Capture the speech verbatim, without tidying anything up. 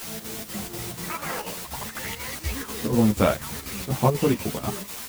ごめんなさい。ハードトリックかな。